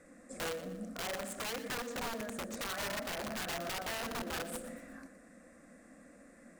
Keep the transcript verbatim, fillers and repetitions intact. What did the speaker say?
I was very fortunate as a child. I had a mother who was